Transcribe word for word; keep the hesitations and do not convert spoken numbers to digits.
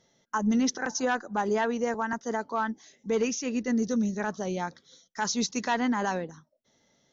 Administrazioak baliabideak banatzerakoan bereizi egiten ditu migratzaileak, kasuistikaren arabera.